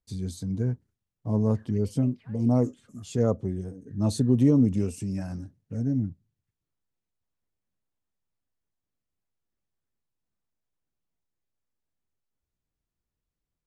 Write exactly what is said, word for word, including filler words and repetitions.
neticesinde Allah diyorsun bana şey yapıyor. Nasip ediyor mu diyorsun yani. Öyle mi?